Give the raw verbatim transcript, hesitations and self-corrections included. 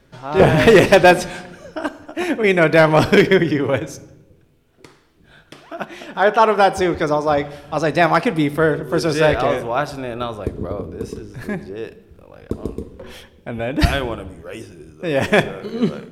Yeah, that's, we know damn well who you was. I thought of that too, because I was like, I was like, damn, I could be first, first or second. I was watching it and I was like, bro, this is legit. Like, I don't, and then I didn't want to be racist. Like, yeah. Like,